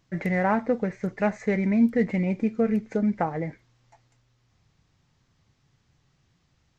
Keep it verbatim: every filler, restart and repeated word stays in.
Ha generato questo trasferimento genetico orizzontale.